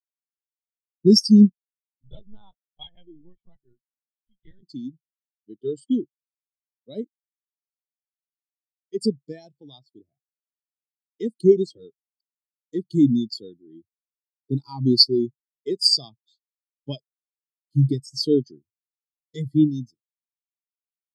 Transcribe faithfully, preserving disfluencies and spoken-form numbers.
This team does not, by having a worse record, be guaranteed victor or scoop, right? It's a bad philosophy to have. If Cade is hurt, if Cade needs surgery, then obviously it sucks, but he gets the surgery if he needs it.